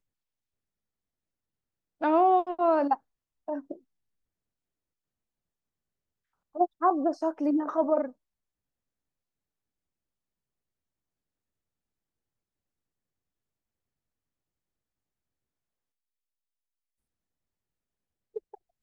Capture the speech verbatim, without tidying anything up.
اه لا، مش حافظه شكلي يا خبر.